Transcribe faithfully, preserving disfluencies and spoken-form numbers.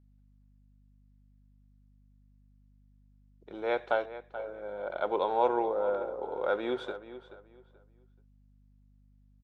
اللي هي بتاعت آه، ابو الانوار و- وابي يوسف.